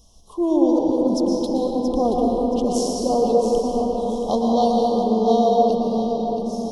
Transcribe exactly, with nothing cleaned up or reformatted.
Cruel that we must be torn apart when we've just started upon a life of love and happiness.